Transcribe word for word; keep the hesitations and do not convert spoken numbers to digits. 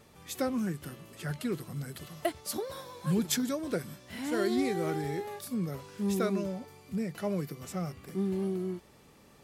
下の入ったらひゃっキロとかないとだ。え、そんなむちゃくちゃ重たいね。だから家があれ積んだら下のね、鴨居とか下がって、うん